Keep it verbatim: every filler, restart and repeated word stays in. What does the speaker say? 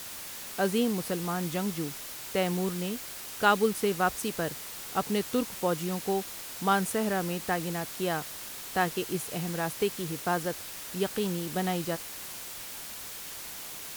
عظیم مسلمان جنگجو تیمور نے کابل سے واپسی پر اپنے ترک فوجیوں کو مانسہرہ میں تعینات کیا تاکہ اس اہم راستے کی حفاظت یقینی بنائی جا۔